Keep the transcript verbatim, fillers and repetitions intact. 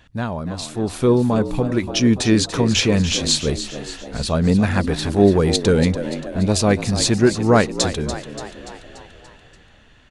Now I must fulfill my public duties conscientiously, as I'm in the habit of always doing, and as I consider it right to do.